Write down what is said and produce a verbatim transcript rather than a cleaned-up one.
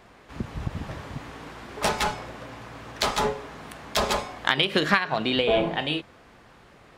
อันนี้คือค่าของดีเลย์อันนี้